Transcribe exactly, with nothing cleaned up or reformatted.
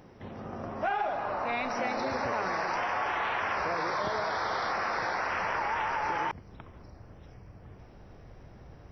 Game changing time.